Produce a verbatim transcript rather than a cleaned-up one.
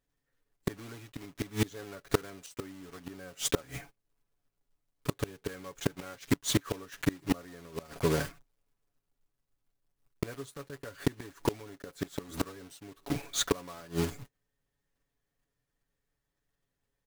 je důležitým pilířem, na kterém stojí rodinné vztahy. Toto je téma přednášky psycholožky Marie Novákové. Nedostatek a chyby v komunikaci jsou zdrojem smutku, zklamání